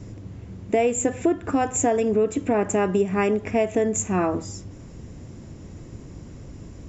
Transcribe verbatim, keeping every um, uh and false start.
There is a food court selling Roti Prata behind Cathern's house.